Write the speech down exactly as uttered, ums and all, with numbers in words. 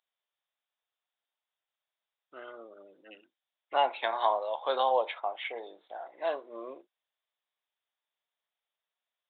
嗯嗯，那挺好的，回头我尝试一下。那您